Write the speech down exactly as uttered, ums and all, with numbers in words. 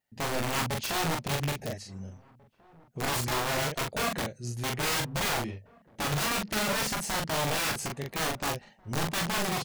Теория Бичара привлекательна. В разговоре Акока сдвигает брови. По моей переносице появляется какая-то неподобная